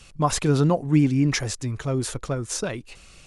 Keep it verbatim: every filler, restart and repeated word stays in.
Musculars are not really interested in clothes for clothes' sake.